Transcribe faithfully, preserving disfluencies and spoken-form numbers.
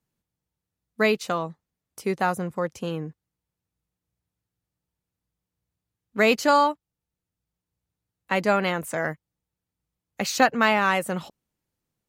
Rachel, two thousand fourteen. Rachel? I don't answer. I shut my eyes and hold